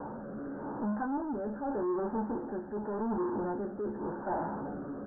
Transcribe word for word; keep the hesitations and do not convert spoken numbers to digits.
In coming years, how the relationship with the people will be united states will fair.